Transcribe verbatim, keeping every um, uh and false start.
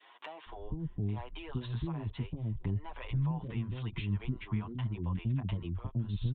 Therefore, the ideal of society can never involve the infliction of injury on anybody for any purpose.